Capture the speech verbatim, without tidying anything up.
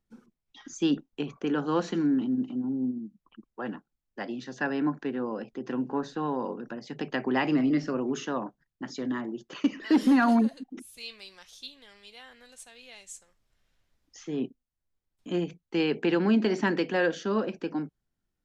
Sí, este, los dos en, en- en un, bueno, Darín ya sabemos, pero este Troncoso me pareció espectacular y me vino ese orgullo nacional, ¿viste? Me da un- Sí, me imagino, mirá, no lo sabía eso. Sí, este, pero muy interesante, claro, yo este,